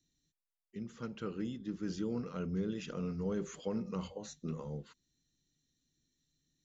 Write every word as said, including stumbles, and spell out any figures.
Infanterie-Division allmählich eine neue Front nach Osten auf.